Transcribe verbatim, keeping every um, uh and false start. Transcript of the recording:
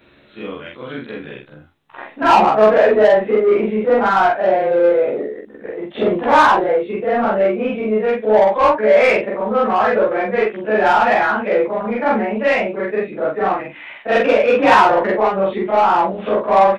Sì, vabbè, cosa intendete? No, ma proprio il, il sistema eh, centrale, il sistema dei vigili del fuoco che secondo noi dovrebbe tutelare anche economicamente in queste situazioni, perché è chiaro che quando si fa un soccorso